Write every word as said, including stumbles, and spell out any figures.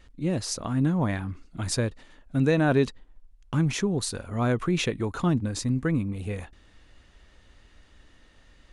"Yes, I know I am," I said, and then added, "I'm sure, sir, I appreciate your kindness in bringing me here."